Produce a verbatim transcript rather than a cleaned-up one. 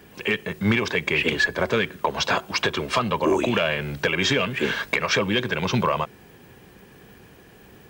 Eh, eh, mire usted que, sí. que se trata de que, como está usted triunfando con Uy. locura en televisión, sí. que no se olvide que tenemos un programa.